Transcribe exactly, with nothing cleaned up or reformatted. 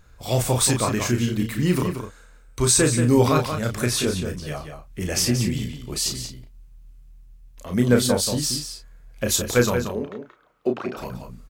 renforcé par des chevilles de cuivre, possède une aura qui impressionne Nadia, et la séduit aussi. En mille neuf cent six, elle se présente donc au Prix de Rome.